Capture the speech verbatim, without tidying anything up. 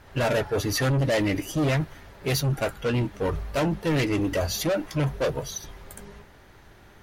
La reposición de la energía es un factor importante de limitación en los juegos.